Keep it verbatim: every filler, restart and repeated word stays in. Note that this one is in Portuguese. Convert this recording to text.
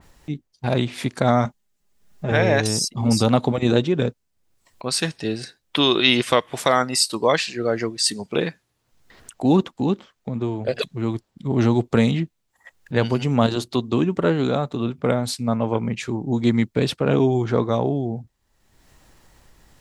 e aí ficar É, é, sim, sim, rondando a comunidade direto. com certeza. Tu, e fa- por falar nisso, tu gosta de jogar jogo em single player? Curto, curto, quando É. o jogo, o jogo prende. Ele é bom Uhum. demais. Eu estou doido pra jogar, tô doido pra assinar novamente o, o Game Pass para eu jogar o,